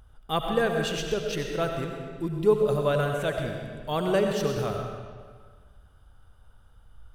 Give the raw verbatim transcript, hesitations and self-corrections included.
आपल्या विशिष्ट क्षेत्रातील उद्योग अहवालांसाठी ऑनलाईन शोधा.